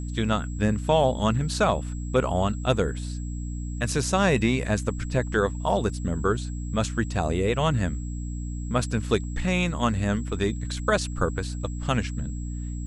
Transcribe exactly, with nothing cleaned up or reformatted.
do not then fall on himself, but on others. And society, as the protector of all its members, must retaliate on him, must inflict pain on him for the express purpose of punishment,